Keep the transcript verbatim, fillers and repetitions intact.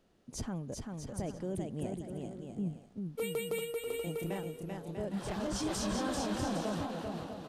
唱的唱的在歌里面里面嗯嗯，哎怎么样怎么样怎么样？讲的稀奇拉拉，唱的动。